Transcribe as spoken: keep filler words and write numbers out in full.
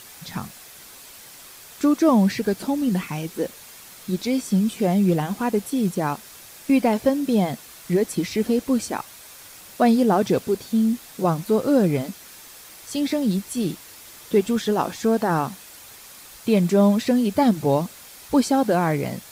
场。朱仲是个聪明的孩子，已知行权与兰花的计较，欲待分辨，惹起是非不小。万一老者不听，枉做恶人，心生一计，对朱石老说道：店中生意淡薄，不消得二人，